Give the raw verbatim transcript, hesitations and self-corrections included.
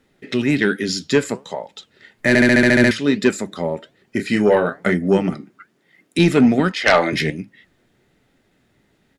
leader is difficult, and especially difficult if you are a woman. Even more challenging